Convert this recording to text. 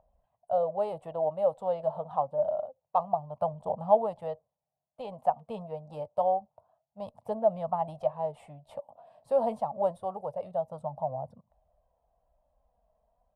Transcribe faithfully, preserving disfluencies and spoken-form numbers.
呃，我也觉得我没有做一个很好的帮忙的动作，然后我也觉得店长店员也都没真的没有办法理解他的需求，所以我很想问说，如果再遇到这状况，我要怎么？